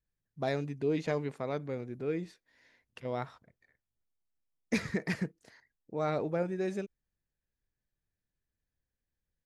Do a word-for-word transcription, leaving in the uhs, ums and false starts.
Baião de dois, já ouviu falar do Baião de dois? Que é o ar. O, ar- o Baião de dois, ele...